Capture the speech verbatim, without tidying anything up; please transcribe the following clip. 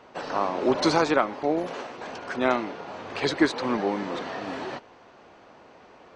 아, 옷도 사질 않고 그냥 계속 계속 돈을 모으는 거죠.